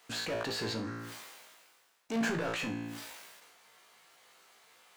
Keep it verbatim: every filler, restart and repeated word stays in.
Skepticism. Introduction.